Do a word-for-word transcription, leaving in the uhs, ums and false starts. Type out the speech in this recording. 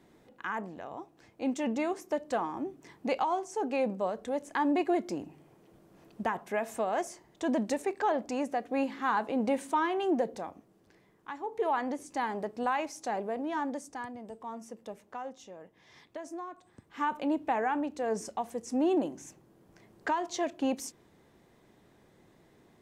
Adler introduced the term, they also gave birth to its ambiguity. That refers to the difficulties that we have in defining the term. I hope you understand that lifestyle, when we understand in the concept of culture, does not have any parameters of its meanings. Culture keeps